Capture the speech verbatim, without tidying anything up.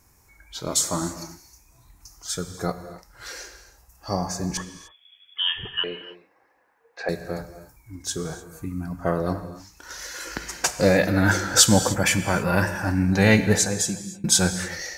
So that's fine. So we've got half inch taper into a female parallel, uh, and then a small compression pipe there, and they ate this A C condenser